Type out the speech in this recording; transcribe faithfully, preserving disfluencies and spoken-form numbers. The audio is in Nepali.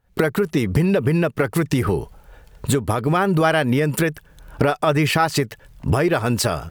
प्रकृति भिन्न भिन्न प्रकृति हो जो भगवानद्वारा नियन्त्रित र अधिशासित भइरहन्छ।